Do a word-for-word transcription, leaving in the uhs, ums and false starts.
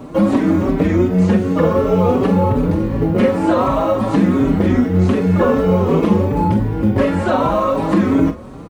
Too beautiful. It's all too beautiful. It's all too